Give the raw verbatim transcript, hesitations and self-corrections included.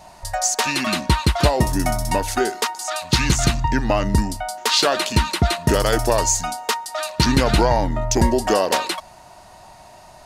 Speedy, Calvin, Mafet, G C, Emmanuel, Shaki, Garai Pasi, Junior Brown, Tongo Gara.